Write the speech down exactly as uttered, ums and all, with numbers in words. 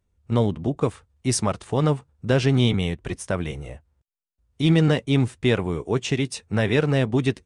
ноутбуков и смартфонов даже не имеют представления. Именно им в первую очередь, наверное, будет